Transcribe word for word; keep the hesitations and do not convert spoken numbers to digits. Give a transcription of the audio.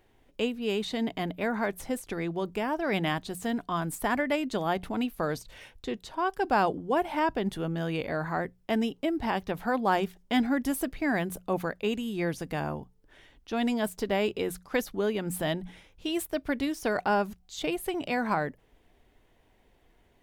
Aviation and Earhart's history will gather in Atchison on Saturday, July twenty-first, to talk about what happened to Amelia Earhart and the impact of her life and her disappearance over eighty years ago. Joining us today is Chris Williamson. He's the producer of Chasing Earhart.